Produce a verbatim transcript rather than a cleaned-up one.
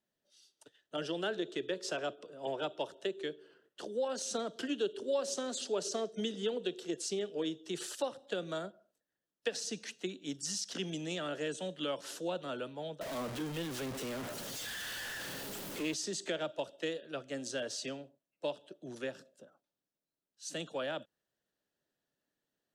Dans le Journal de Québec, ça, on rapportait que trois cents, plus de trois cent soixante millions de chrétiens ont été fortement persécutés et discriminés en raison de leur foi dans le monde en deux mille vingt et un. Et c'est ce que rapportait l'organisation Portes ouvertes. C'est incroyable.